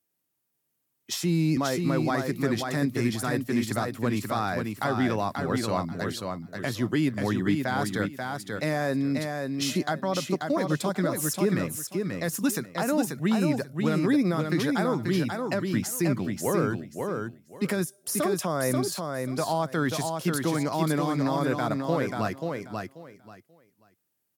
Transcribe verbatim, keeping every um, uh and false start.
She, my, she, my wife had finished ten pages. I had finished about twenty-five. I read a lot more, so I'm more. So I'm. As you read more, you read faster, faster. And and she, I brought up the point. We're talking about skimming. Skimming. And so listen, I don't read when I'm reading nonfiction. I don't read every single word. Word. Because sometimes the author just keeps going on and on and on about a point, like like like.